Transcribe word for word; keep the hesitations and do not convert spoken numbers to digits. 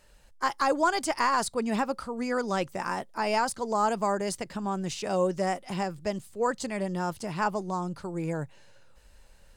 I, I wanted to ask, when you have a career like that, I ask a lot of artists that come on the show that have been fortunate enough to have a long career.